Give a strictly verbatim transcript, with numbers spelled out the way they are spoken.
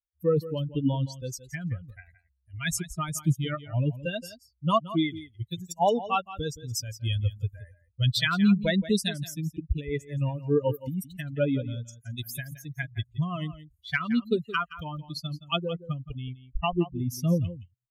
first one to launch this camera tag. Am I surprised to hear all of this? Not really, because it's all about business at the end of the day. When Xiaomi went to Samsung to place an order of these camera units, and if Samsung had declined, Xiaomi could have gone to some other company, probably Sony.